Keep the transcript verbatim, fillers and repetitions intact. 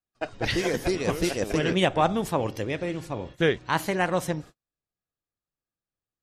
Sigue, sigue, sigue, sigue. Bueno, mira, pues hazme un favor, te voy a pedir un favor. Sí. Haz el arroz en